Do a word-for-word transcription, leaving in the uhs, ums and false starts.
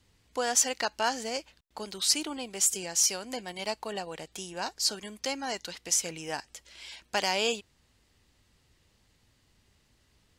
pueda ser capaz de conducir una investigación de manera colaborativa sobre un tema de tu especialidad. Para ello,